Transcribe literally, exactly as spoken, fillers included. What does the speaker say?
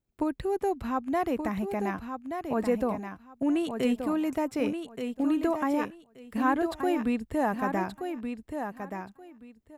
ᱯᱟᱹᱴᱷᱩᱣᱟᱹ ᱫᱚ ᱵᱷᱟᱵᱽᱱᱟ ᱨᱮ ᱛᱟᱦᱮᱸ ᱠᱟᱱᱟ ᱚᱡᱮ ᱫᱚ ᱩᱱᱤ ᱟᱹᱭᱠᱟᱹᱣ ᱞᱮᱫᱟ ᱡᱮ ᱩᱱᱤ ᱫᱚ ᱟᱭᱟᱜ ᱜᱷᱟᱨᱚᱸᱡᱽ ᱠᱚᱭ ᱵᱤᱨᱛᱷᱟᱹ ᱟᱠᱟᱫᱟ ᱾